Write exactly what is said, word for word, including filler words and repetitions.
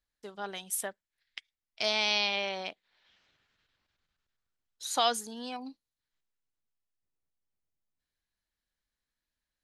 Valença. É, sozinho.